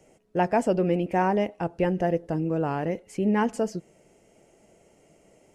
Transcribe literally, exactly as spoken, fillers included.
La casa domenicale, a pianta rettangolare, si innalza su